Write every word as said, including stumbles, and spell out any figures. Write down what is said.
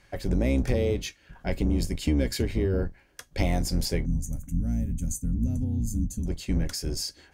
Back to the main page, I can use the Q mixer here, pan some signals left and right, adjust their levels until the Q mix is